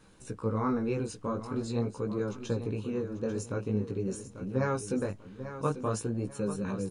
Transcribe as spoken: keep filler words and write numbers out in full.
sa koronavirus potvrđen kod još četiri hiljade devetsto trideset dve osobe od posledica zaraze.